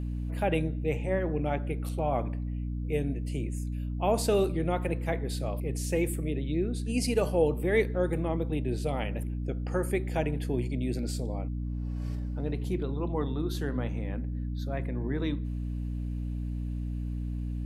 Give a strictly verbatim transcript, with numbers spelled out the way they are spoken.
cutting, the hair will not get clogged in the teeth. Also, you're not going to cut yourself. It's safe for me to use, easy to hold, very ergonomically designed. The perfect cutting tool you can use in a salon. I'm going to keep it a little more looser in my hand so I can really